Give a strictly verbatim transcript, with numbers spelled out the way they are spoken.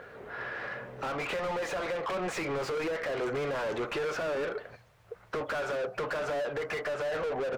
A mí que no me salgan con signos zodiacales ni nada. Yo quiero saber tu casa, tu casa, de qué casa de Hogwarts